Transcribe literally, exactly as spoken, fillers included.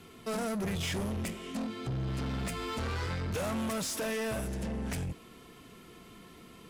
Обречен, дома стоят